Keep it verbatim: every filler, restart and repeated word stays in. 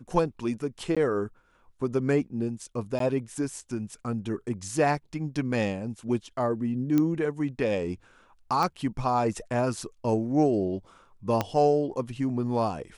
consequently the care for the maintenance of that existence under exacting demands which are renewed every day occupies as a rule the whole of human life.